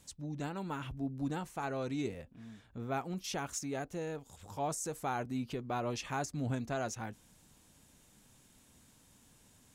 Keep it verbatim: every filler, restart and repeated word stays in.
بودن و محبوب بودن فراریه ام. و اون شخصیت خاص فردی که براش هست مهمتر از هر